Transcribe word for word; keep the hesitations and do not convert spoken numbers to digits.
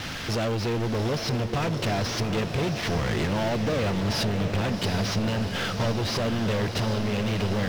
Because I was able to listen to podcasts and get paid for it. You know, all day I'm listening to podcasts, and then all of a sudden they're telling me I need to wear